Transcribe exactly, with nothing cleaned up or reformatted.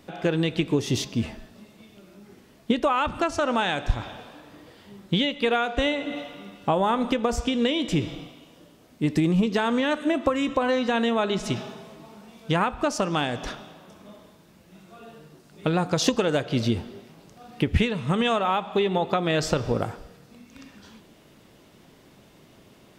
करने की कोशिश की। ये तो आपका सरमाया था, ये किरातें अवाम के बस की नहीं थी, ये तो इन्हीं जामियात में पढ़ी पढ़ाई जाने वाली थी, यह आपका सरमाया था। अल्लाह का शुक्र अदा कीजिए कि फिर हमें और आपको ये मौका मैसर हो रहा।